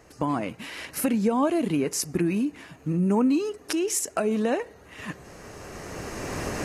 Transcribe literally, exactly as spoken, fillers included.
Baie. Vir jare reeds broei nonnie kiesuile